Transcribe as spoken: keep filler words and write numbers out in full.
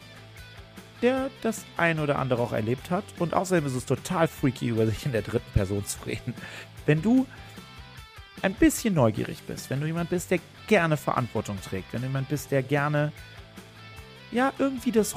der das ein oder andere auch erlebt hat. Und außerdem ist es total freaky, über sich in der dritten Person zu reden. Wenn du ein bisschen neugierig bist, wenn du jemand bist, der gerne Verantwortung trägt, wenn du jemand bist, der gerne ja irgendwie das